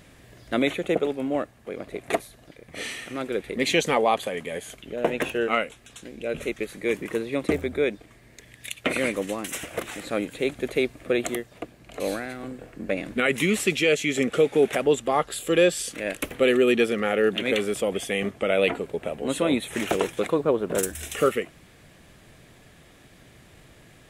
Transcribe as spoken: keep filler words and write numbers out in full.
Now make sure to tape it a little bit more. Wait, my tape this. Okay, I'm not good at taping. Make sure it's not lopsided, guys. You gotta make sure. All right. You gotta tape this good, because if you don't tape it good, you're gonna go blind. That's how you take the tape, put it here, go around, bam. Now I do suggest using Cocoa Pebbles box for this. Yeah. But it really doesn't matter because it's all the same. But I like Cocoa Pebbles. Unless you want to use Fruity Pebbles, but Cocoa Pebbles are better. Perfect.